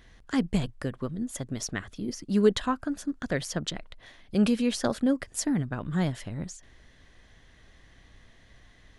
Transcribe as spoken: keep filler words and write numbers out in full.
"I beg, good woman," said Miss Matthews, "you would talk on some other subject, and give yourself no concern about my affairs."